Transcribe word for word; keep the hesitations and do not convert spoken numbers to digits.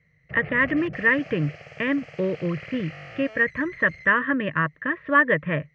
Academic writing M O ओ सी के प्रथम सप्ताह में आपका स्वागत है।